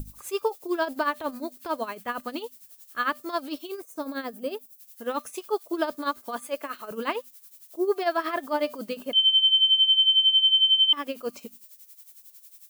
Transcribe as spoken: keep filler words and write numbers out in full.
रक्सीको कुलतबाट मुक्त भए तापनि आत्मविहीन समाजले रक्सीको कुलतमा फसेकाहरूलाई कुव्यवहार गरेको देखेर लागेको थियो।